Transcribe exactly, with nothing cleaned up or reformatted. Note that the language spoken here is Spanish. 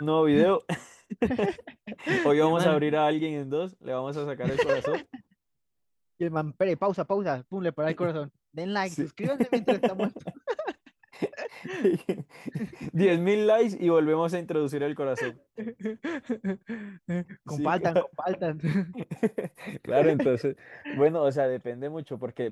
nuevo video. Hoy Y el vamos a man, abrir a alguien en dos, le vamos a sacar el corazón. y el man, pere, pausa, pausa, pum, le para el corazón. Den like, Sí. suscríbanse mientras está muerto. diez mil likes y volvemos a introducir el corazón. Sí, Compartan, claro. compartan. Claro, entonces, bueno, o sea, depende mucho, porque